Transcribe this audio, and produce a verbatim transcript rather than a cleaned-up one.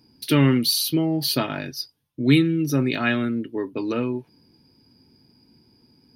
Storm's small size, winds on the island were below